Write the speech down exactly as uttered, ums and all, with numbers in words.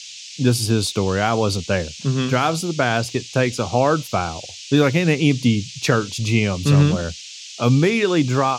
this is his story. I wasn't there. Mm-hmm. Drives to the basket, takes a hard foul. He's like in an empty church gym somewhere. Mm-hmm. Immediately drop